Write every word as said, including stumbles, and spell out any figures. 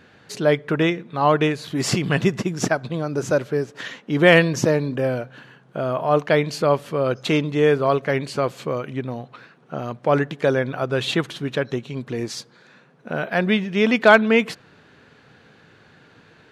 It's like today, nowadays, we see many things happening on the surface, events and uh, uh, all kinds of uh, changes, all kinds of, uh, you know, uh, political and other shifts which are taking place. Uh, and we really can't make